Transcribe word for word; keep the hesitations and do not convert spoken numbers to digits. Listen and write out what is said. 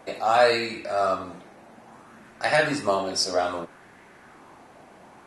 I um, I have these moments around the